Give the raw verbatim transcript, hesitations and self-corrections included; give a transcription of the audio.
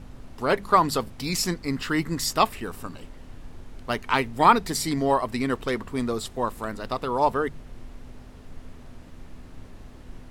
breadcrumbs of decent, intriguing stuff here for me. Like, I wanted to see more of the interplay between those four friends. I thought they were all very